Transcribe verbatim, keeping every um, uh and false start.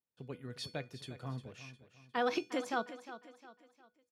to what you're expected to accomplish. I like to tell